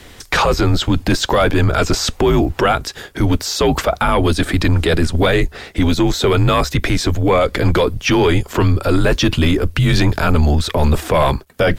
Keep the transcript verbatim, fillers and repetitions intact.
Cousins would describe him as a spoiled brat who would sulk for hours if he didn't get his way. He was also a nasty piece of work and got joy from allegedly abusing animals on the farm. Uh,